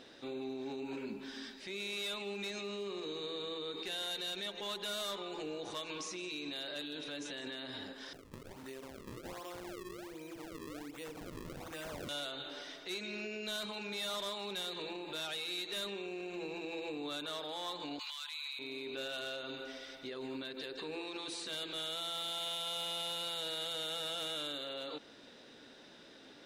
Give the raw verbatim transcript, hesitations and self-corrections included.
في يوم كان مقداره خمسين ألف سنة إنهم يرونه بعيدا ونراه قريبا يوم تكون السماء